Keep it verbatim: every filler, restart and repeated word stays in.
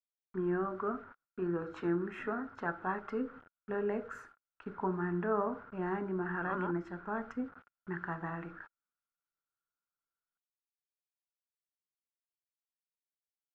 mihogo iliyochemshwa, chapati, Rolex, kikomando yaani maharage na chapati na kadhalika.